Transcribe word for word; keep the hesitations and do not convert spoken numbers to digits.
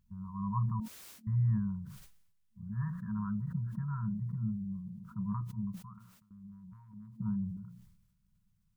معلومات ضرورية ماشي. أنا ما عنديش مشكلة أديك الخبرات والنصائح في الموضوع مثلا